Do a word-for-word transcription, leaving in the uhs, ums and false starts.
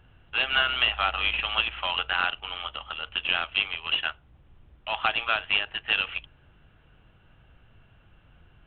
ضمناً محورهای شمالی فاقد هر گونه مداخلات جوی می باشند. آخرین وضعیت ترافیک